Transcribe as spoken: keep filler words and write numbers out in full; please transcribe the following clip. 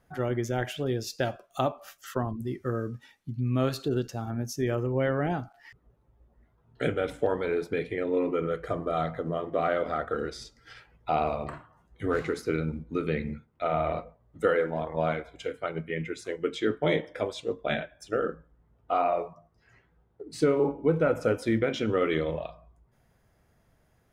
drug is actually a step up from the herb. Most of the time, it's the other way around. And metformin is making a little bit of a comeback among biohackers um, who are interested in living uh, very long lives, which I find to be interesting. But to your point, it comes from a plant. It's an herb. Um, so with that said, so you mentioned rhodiola.